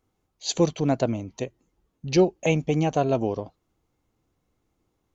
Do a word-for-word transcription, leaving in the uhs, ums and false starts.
Sfortunatamente, Jo è impegnata al lavoro.